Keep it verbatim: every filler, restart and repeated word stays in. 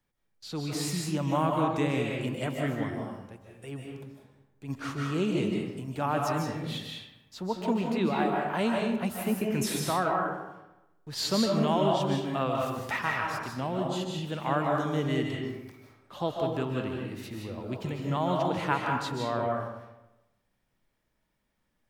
So we see the Imago Dei in everyone. They've been created in God's image. So what can we do? I, I, I think it can start with some acknowledgement of the past, acknowledge even our limited culpability, if you will. We can acknowledge what happened to our